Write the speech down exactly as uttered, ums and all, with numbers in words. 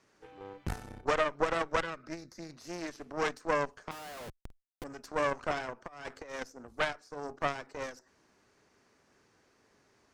What up, what up, what up, B T G? It's your boy twelve Kyle from the twelve Kyle Podcast and the Rap Soul Podcast.